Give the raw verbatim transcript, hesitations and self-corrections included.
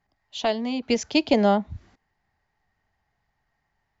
шальные пески кино